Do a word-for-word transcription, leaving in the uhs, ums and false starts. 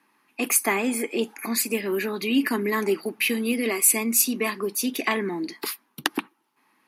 Extase est considéré aujourd'hui comme l'un des groupes pionniers de la scène cybergothique allemande.